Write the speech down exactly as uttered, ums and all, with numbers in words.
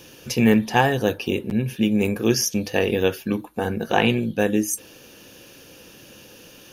Kontinentalraketen fliegen den größten Teil ihrer Flugbahn rein ballistisch.